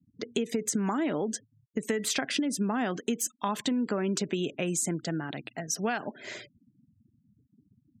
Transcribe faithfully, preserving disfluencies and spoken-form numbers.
if it's mild, if the obstruction is mild, it's often going to be asymptomatic as well.